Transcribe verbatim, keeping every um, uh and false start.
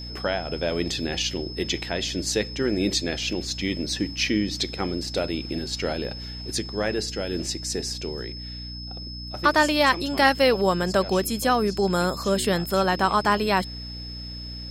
Proud of our international education sector and the international students who choose to come and study in Australia. It's a great Australian success story. 澳大利亚应该为我们的国际教育部门和选择来到澳大利亚